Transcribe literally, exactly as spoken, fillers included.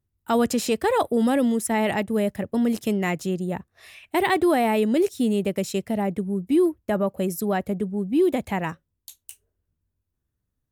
A wace shekara Umaru Musa Yar'adua ya karɓi mulkin Najeriya? Yar'adua ya yi mulki ne daga shekara dubu biyu da bakwai zuwa ta dubu biyu da tara.